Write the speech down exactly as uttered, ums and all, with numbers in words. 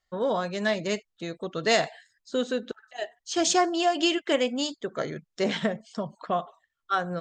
をあげないでっていうことで、そうすると、じゃあ、しゃしゃみあげるからね、とか言って、なんか、あの、